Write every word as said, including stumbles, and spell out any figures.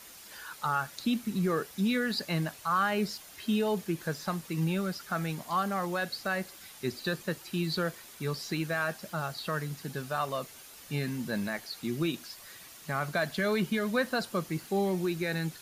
Uh, keep your ears and eyes peeled because something new is coming on our website. It's just a teaser. You'll see that uh, starting to develop in the next few weeks. Now, I've got Joey here with us, but before we get into